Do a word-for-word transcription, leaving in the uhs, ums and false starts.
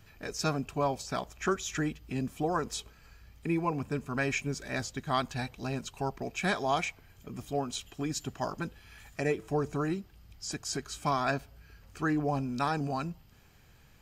at seven twelve South Church Street in Florence. Anyone with information is asked to contact Lance Corporal Chatlosh of the Florence Police Department at eight four three, six six five, three one nine one.